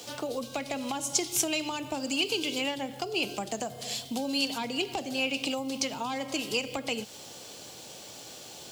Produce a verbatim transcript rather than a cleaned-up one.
உட்பட்ட மஸ்ஜித் சுலைமான் பகுதியில் இன்று நிலநடுக்கம் ஏற்பட்டது. பூமியின் அடியில் பதினேழு கிலோமீட்டர் ஆழத்தில் ஏற்பட்ட